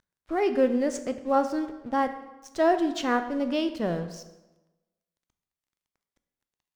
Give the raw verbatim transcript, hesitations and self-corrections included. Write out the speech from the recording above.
Pray goodness it wasn't that sturdy chap in the gaiters.